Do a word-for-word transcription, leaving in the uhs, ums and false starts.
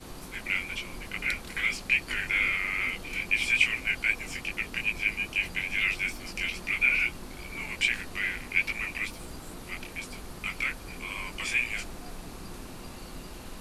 прямо начало декабря, как раз пик, когда и все черные пятницы, киберпонедельники, впереди рождественские распродажи. Ну, вообще, как бы, это мы просто в этом месте. А так, последний несколько